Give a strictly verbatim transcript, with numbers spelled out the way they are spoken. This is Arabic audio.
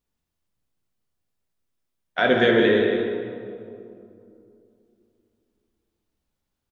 عارف يعمل ايه.